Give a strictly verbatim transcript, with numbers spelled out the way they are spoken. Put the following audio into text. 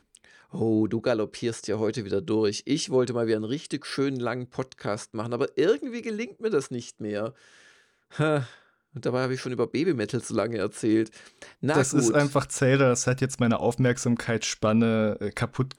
Oh, du galoppierst ja heute wieder durch. Ich wollte mal wieder einen richtig schönen langen Podcast machen, aber irgendwie gelingt mir das nicht mehr. Ha, und dabei habe ich schon über Babymetal so lange erzählt. Na Das ist gut. einfach zäh, das hat jetzt meine Aufmerksamkeitsspanne äh, kaputt